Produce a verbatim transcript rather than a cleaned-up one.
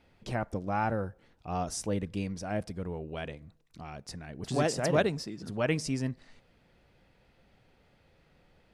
cap the latter uh, slate of games, I have to go to a wedding uh, tonight, which is Wed- exciting. It's wedding season. It's wedding season.